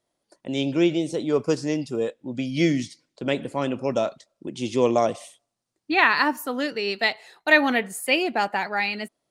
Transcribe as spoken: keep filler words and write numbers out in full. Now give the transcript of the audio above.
And the ingredients that you are putting into it will be used to make the final product, which is your life. Yeah, absolutely. But what I wanted to say about that, Ryan, is